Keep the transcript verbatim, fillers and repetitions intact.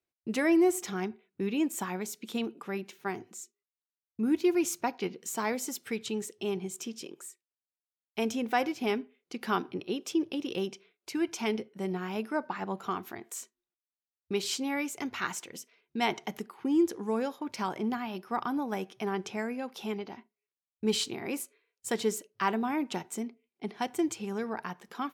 During this time, Moody and Cyrus became great friends. Moody respected Cyrus's preachings and his teachings, and he invited him to come in eighteen eighty-eight to attend the Niagara Bible Conference. Missionaries and pastors met at the Queen's Royal Hotel in Niagara-on-the-Lake in Ontario, Canada. Missionaries such as Adoniram Judson and Hudson Taylor were at the conference.